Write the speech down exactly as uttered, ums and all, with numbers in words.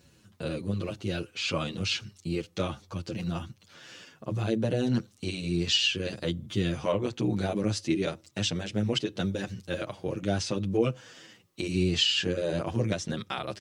gondolatjel sajnos, írta Katarina a Viberen, és egy hallgató, Gábor azt írja es em es-ben, most jöttem be a horgászatból, és a horgász nem állat